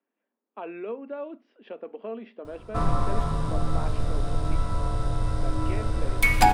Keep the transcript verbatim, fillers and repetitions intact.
הלואודאוטס שאתה בוחר להשתמש בהם הם חלק ממש מרכזי. הגיימפליי